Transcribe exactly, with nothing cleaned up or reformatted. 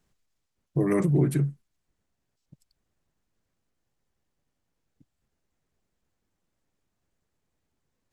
Por orgullo.